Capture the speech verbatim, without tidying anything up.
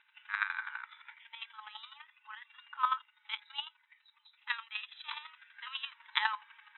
Maybelline, what is this called? Fit Me Foundation, W L